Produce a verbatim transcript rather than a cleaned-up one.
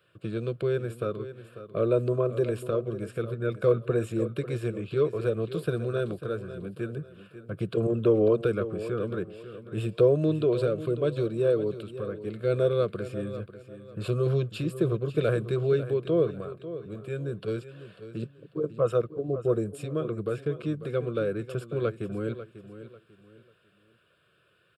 porque ellos no pueden estar hablando mal del Estado, porque es que al fin y al cabo el presidente que se eligió, o sea, nosotros tenemos una democracia, ¿sí me entiende? Aquí todo el mundo vota y la cuestión, hombre, y si todo el mundo, o sea, fue mayoría de votos para que él ganara la presidencia, eso no fue un chiste, fue porque la gente fue y votó, hermano, ¿sí me entiende? Entonces, ellos no pueden pasar como por encima, lo que pasa es que aquí, digamos, la derecha es como la que mueve el